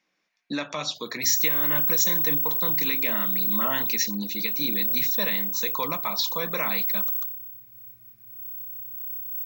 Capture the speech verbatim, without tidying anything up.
La Pasqua cristiana presenta importanti legami, ma anche significative differenze con la Pasqua ebraica.